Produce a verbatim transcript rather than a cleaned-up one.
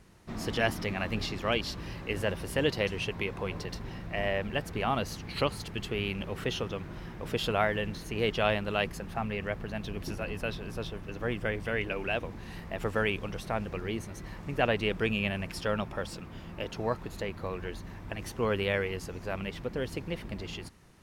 Suggesting, and I think she's right, is that a facilitator should be appointed. Um, let's be honest, trust between officialdom, Official Ireland, C H I and the likes, and family and representatives is, is, is, is, is a very, very, very low level uh, for very understandable reasons. I think that idea of bringing in an external person uh, to work with stakeholders and explore the areas of examination, but there are significant issues.